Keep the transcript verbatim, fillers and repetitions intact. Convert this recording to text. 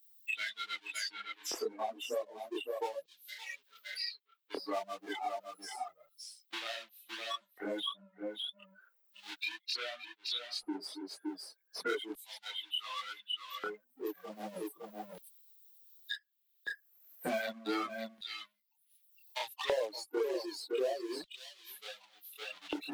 Mantra, mantra, Brahma, Brahma, Viharas. Passion, passion, mudita, this is this special joy, joy, Ekana, Ekana. And, uh, and uh, of course, there is a struggle to keep